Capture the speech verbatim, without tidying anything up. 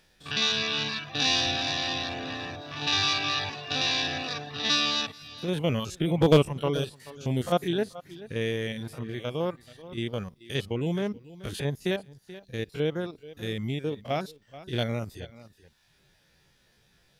Entonces, bueno, os explico un poco los controles, son muy fáciles eh, en este amplificador y bueno, es volumen, presencia, eh, treble, eh, middle, bass y la ganancia.